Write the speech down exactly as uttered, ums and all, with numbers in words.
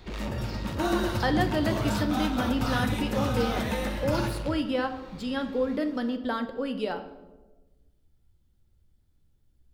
अलग अलग किस्म दे मनी प्लांट बी होंदे ऐ ओट्स होई गेआ जि'यां गोल्डन मनी प्लांट होई गेआ।